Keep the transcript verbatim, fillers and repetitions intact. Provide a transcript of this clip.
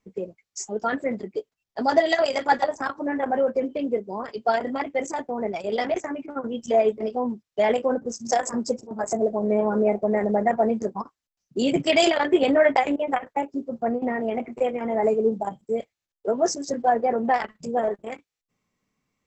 இருக்கு எனக்கு ஒரு கான்பிடன்ட் இருக்கு. முதல்ல எதை பார்த்தாலும் சாப்பிடணுன்ற மாதிரி ஒரு டெம்டிங் இருக்கும். இப்ப அது மாதிரி பெருசா தோணல. எல்லாமே சமைக்கணும் வீட்டுல. இத்தனைக்கும் வேலைக்கு ஒண்ணு புதுசு புதுசா சமைச்சிட்டு இருக்கோம். பசங்களுக்கு ஒண்ணு, மாமியாருக்கு ஒண்ணு, அந்த மாதிரிதான் பண்ணிட்டு இருக்கோம். இதுக்கிடையில வந்து என்னோட டைமையும் கரெக்டா கீப் பண்ணி நான் எனக்கு தேவையான வேலைகளையும் பார்த்து ரொம்ப சுறுசுறுப்பா இருக்கேன், ரொம்ப ஆக்டிவா இருக்கேன்.